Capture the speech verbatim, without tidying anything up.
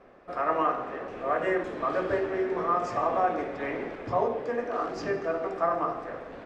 කර්මාන්තය. රජයේ මඟ පෙන්වීම හා සහභාගීත්වයෙන් පෞද්ගලික අංශය කරන කර්මාන්තය.